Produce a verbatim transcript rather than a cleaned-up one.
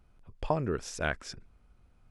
a ponderous Saxon.